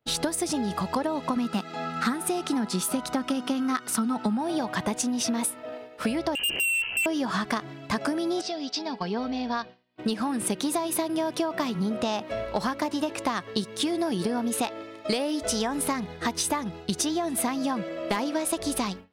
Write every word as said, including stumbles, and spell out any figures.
一筋に心を込めて半世紀の実績と経験がその思いを形にします。冬といお墓匠にじゅういちのご用命は日本石材産業協会認定お墓ディレクター一級のいるお店 ゼロいちよんさん はちさん いちよんさんよん 大和石材。